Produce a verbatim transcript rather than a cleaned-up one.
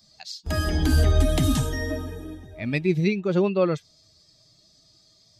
En veinticinco segundos los